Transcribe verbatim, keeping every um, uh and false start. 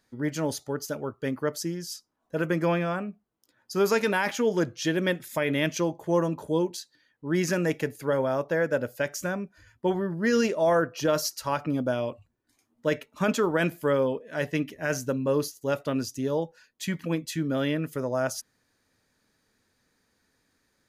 regional sports network bankruptcies that have been going on. So there's like an actual legitimate financial quote unquote reason they could throw out there that affects them. But we really are just talking about like Hunter Renfroe, I think, has the most left on his deal, two point two million for the last